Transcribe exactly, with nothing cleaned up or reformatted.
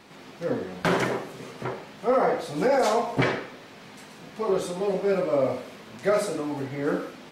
There we go. Alright, so now put us a little bit of a gusset over here.